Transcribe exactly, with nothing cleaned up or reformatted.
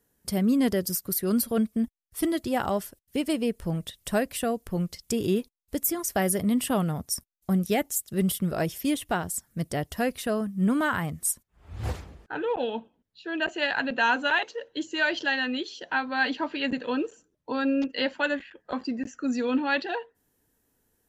Termine der Diskussionsrunden findet ihr auf w w w punkt talkshow punkt d e bzw. in den Shownotes. Und jetzt wünschen wir euch viel Spaß mit der Talkshow Nummer eins. Hallo, schön, dass ihr alle da seid. Ich sehe euch leider nicht, aber ich hoffe, ihr seht uns und ihr freut euch auf die Diskussion heute.